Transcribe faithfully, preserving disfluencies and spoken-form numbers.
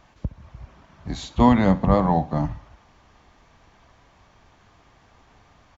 история пророка